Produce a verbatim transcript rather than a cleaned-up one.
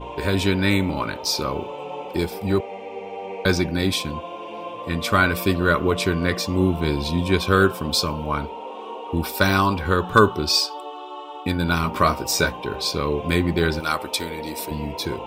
It has your name on it. So if your resignation and trying to figure out what your next move is, you just heard from someone who found her purpose in the nonprofit sector. So maybe there's an opportunity for you too.